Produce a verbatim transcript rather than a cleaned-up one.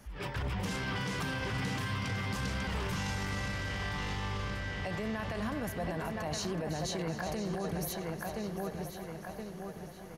قدمنا تلهم بس بدنا نقطع شيء، بدنا نشيل الكاتنج بورد بس، نشيل الكاتنج بورد بس، نشيل الكاتنج بورد بس.